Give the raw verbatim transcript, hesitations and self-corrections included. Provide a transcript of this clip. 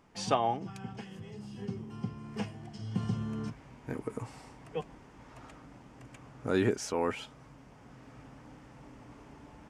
song. It will. Go. Oh, you hit source.